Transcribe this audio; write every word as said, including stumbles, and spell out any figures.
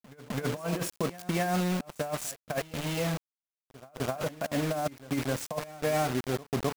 Wir, wir wollen diskutieren, dass K I gerade verändert, wie wir Software, wie wir Produkte